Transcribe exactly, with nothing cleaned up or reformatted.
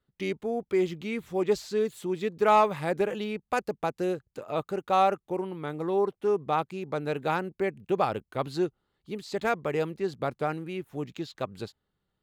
ٹیپو پیشگی فوجس سۭتۍ سوٗزِتھ درٛاو حیدر علی پتہٕ پتہٕ تہٕ ٲخٕر کار کوٚرُن منگلور تہٕ باقٕے بندرگاہَن پٮ۪ٹھ دُبارٕ قبضہٕ، یِم سٮ۪ٹھاہ بڑیمتِس برطانوی فوجکِس قبضس۔